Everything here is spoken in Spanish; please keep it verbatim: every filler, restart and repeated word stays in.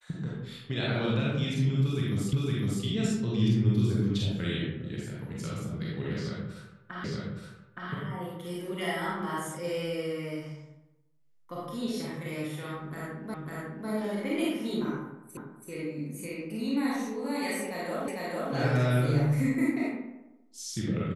Mira, aguantar diez minutos de cosquillas o diez minutos de ducha fría. Y esta comienza bastante curiosa. Ay, qué dura ambas. Eh, cosquillas, creo yo. Bueno, depende del clima. Si el, si el clima ayuda y hace calor, calor, la ducha Claro. fría. Sí, pero